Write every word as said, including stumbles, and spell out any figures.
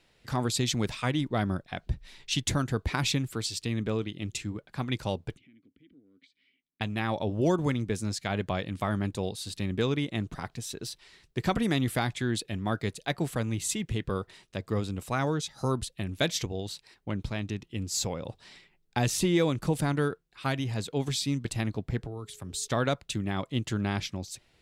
conversation with Heidi Reimer-Epp. She turned her passion for sustainability into a company called Botanical Paperworks, a now award-winning business guided by environmental sustainability and practices. The company manufactures and markets eco-friendly seed paper that grows into flowers, herbs, and vegetables when planted in soil. As C E O and co-founder, Heidi has overseen Botanical Paperworks from startup to now international success.